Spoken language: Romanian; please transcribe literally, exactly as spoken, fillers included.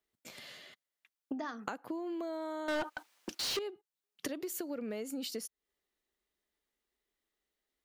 Da. Acum, ce trebuie să urmezi niște